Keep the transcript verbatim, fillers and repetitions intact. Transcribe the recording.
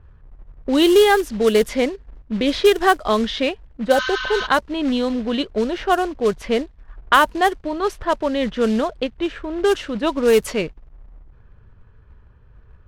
Williams বলেছেন, বেশিরভাগ অংশে, যতক্ষণ আপনি নিয়মগুলি অনুসরণ করছেন, আপনার পুনঃস্থাপনের জন্য একটি সুন্দর সুযোগ রয়েছে।